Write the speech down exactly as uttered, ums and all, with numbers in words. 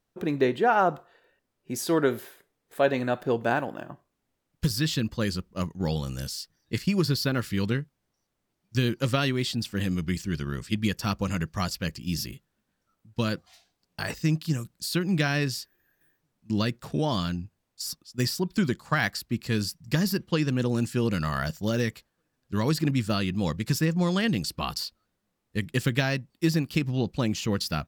opening day job, he's sort of fighting an uphill battle now. Position plays a, a role in this. If he was a center fielder, the evaluations for him would be through the roof. He'd be a top one hundred prospect easy. But I think, you know, certain guys like Kwan, they slip through the cracks because guys that play the middle infield and are athletic, they're always going to be valued more because they have more landing spots. If a guy isn't capable of playing shortstop,